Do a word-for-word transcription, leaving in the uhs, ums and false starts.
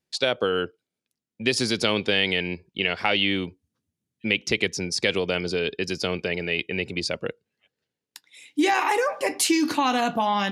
step, or this is its own thing, and you know how you make tickets and schedule them is a is its own thing, and they and they can be separate? Yeah, I don't get too caught up on